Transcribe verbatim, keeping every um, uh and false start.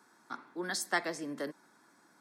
unes taques intensives